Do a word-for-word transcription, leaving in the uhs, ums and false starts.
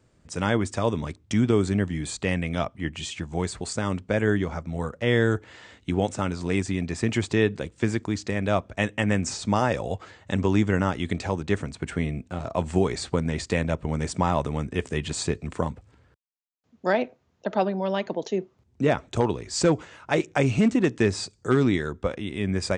And I always tell them, like, do those interviews standing up. You're just, your voice will sound better. You'll have more air. You won't sound as lazy and disinterested. Like, physically stand up and, and then smile. And believe it or not, you can tell the difference between uh, a voice when they stand up and when they smile than when if they just sit and frump. Right. They're probably more likable too. Yeah, totally. So I, I hinted at this earlier, but in this